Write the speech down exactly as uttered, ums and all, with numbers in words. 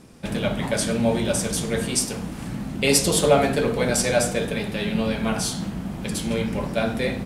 la aplicación móvil hacer su registro. Esto solamente lo pueden hacer hasta el treinta y uno de marzo. Esto es muy importante.